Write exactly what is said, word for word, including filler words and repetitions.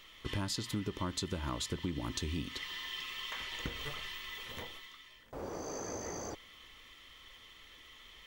It passes through the parts of the house that we want to heat.